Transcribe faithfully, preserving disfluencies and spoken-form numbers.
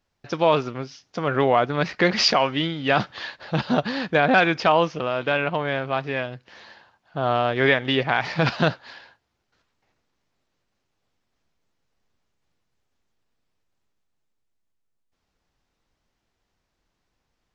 这 boss 怎么这么弱啊？怎么跟个小兵一样，两下就敲死了？但是后面发现，呃，有点厉害。